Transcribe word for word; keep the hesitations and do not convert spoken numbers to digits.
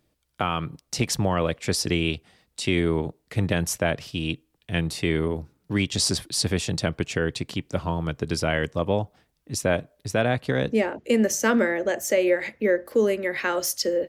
um, takes more electricity to condense that heat and to reach a su- sufficient temperature to keep the home at the desired level. Is that is that accurate? Yeah. In the summer, let's say you're you're cooling your house to